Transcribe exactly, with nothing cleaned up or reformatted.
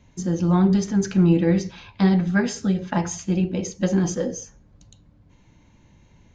as long-distance commuters and adversely affects city-based businesses.